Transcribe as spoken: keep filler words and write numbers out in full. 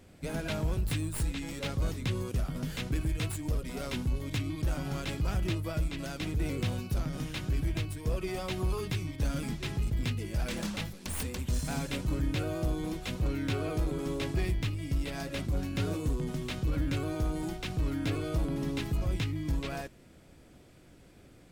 Girl, I want to see that body go down. Baby, don't you worry, I will hold you down. When I'm mad over you, now me they run time. Baby, don't you worry, I will hold you down. You they make me the higher. Say, I dey go low, go low, baby, I dey go low, go low, go low for you. I